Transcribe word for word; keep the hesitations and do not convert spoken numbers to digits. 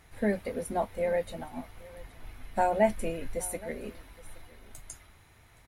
proved it was not the original. Paoletti disagreed.